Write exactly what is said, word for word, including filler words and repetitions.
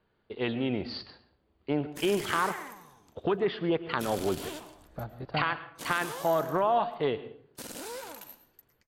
علمی نیست. این این حرف خودش روی یک تناقضه. تنها راه